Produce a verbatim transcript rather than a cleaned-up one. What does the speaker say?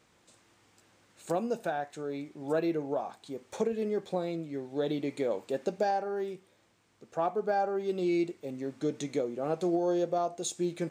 from the factory, ready to rock. You put it in your plane, you're ready to go. Get the battery, the proper battery you need, and you're good to go. You don't have to worry about the speed control.